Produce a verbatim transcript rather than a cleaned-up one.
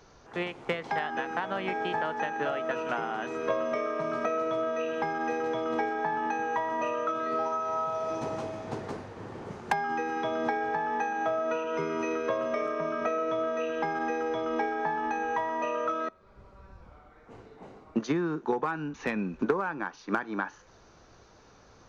各駅停車中野行き到着をいたします。じゅうごばん線ドアが閉まります。